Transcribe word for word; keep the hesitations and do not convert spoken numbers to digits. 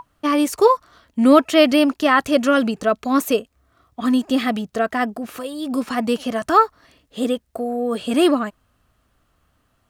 प्यारिसको Notre Dame क्याथेड्रलभित्र पसेँ अनि त्यहाँ भित्रका गुफै गुफा देखेर त हेरेको हेऱ्यै भएँ।